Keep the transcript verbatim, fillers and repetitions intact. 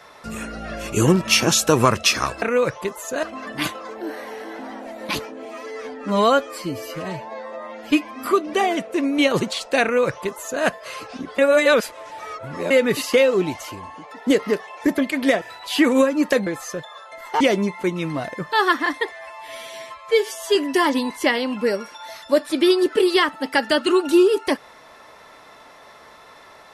И он часто ворчал. Торопится. Вот сейчас. И куда эта мелочь торопится? Время все улетим. Нет, нет, ты только глянь, чего они торопятся? Я не понимаю. Ага. Ты всегда лентяем был. Вот тебе и неприятно, когда другие так...